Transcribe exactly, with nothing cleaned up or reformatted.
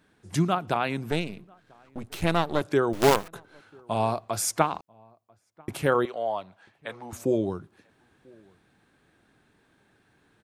do not die in vain. We cannot let their work uh, stop to carry on and move forward.